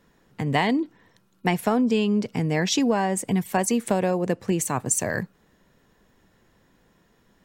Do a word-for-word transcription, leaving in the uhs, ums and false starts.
And then my phone dinged, and there she was in a fuzzy photo with a police officer.